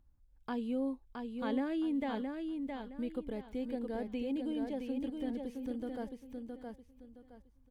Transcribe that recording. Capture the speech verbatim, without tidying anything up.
అయ్యో అయ్యో అలా అయిందా అలా అయిందా మీకు ప్రత్యేకంగా దేని గురించి అసంతృప్తి అనిపిస్తుందో కనిపిస్తుందో కనిపిస్తుందో